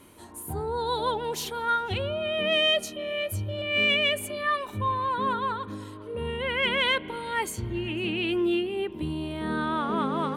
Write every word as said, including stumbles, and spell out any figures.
送上一曲清香花，略把心意表。